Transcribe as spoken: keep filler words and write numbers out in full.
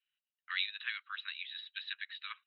Are you the type of person that uses specific stuff?